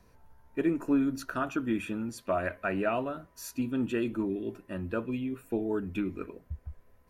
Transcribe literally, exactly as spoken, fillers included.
It includes contributions by Ayala, Stephen Jay Gould, and W. Ford Doolittle.